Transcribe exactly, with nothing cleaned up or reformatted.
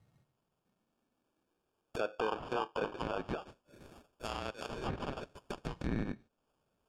catorce,